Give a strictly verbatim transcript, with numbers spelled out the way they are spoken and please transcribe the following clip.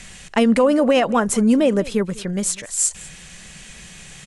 I am going away at once, and you may live here with your mistress."